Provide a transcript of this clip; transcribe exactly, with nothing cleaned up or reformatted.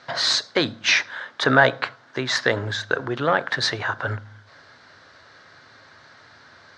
each to make these things that we'd like to see happen